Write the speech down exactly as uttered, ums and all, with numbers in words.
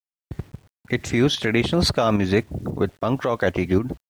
It fused traditional ska music with punk rock attitude.